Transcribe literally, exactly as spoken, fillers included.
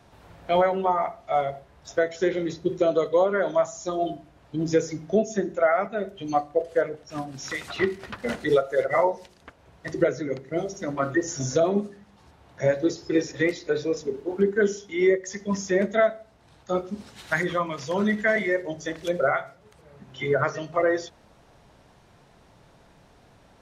Então, é uma, uh, espero que estejam me escutando agora, é uma ação, vamos dizer assim, concentrada de uma cooperação científica bilateral entre Brasil e a França, é uma decisão é, dos presidentes das duas repúblicas e é que se concentra tanto na região amazônica e é bom sempre lembrar que a razão para isso